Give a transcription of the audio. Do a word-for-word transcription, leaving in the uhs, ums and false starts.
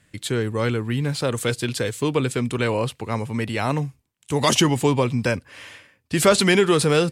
direktør i Royal Arena, så er du fast deltager i Fodbold F M. Du laver også programmer for Mediano. Du har godt styr på fodbolden, Dan. Dit første minde, du har taget med,